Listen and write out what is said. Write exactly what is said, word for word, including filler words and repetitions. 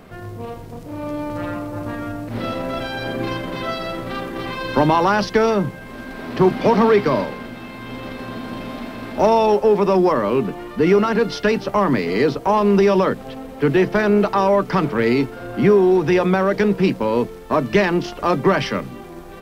From Alaska to Puerto Rico, all over the world, the United States Army is on the alert to defend our country, you, the American people, against aggression.